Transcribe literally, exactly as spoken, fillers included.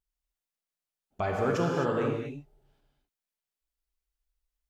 by Virgil Hurley.